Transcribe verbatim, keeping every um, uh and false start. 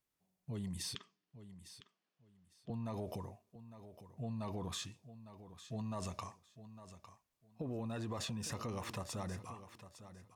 を意味する。を意味する。女心、女心、女殺し、女殺し、女坂、女坂。ほぼ同じ場所に坂が二つあれば、